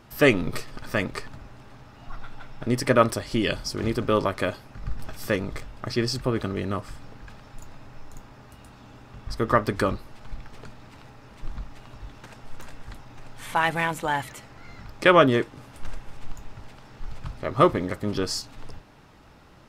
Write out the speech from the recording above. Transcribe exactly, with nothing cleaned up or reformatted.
thing, I think. I need to get onto here, so we need to build like a, a thing. Actually, this is probably going to be enough. Let's go grab the gun. Five rounds left. Come on, you. Okay, I'm hoping I can just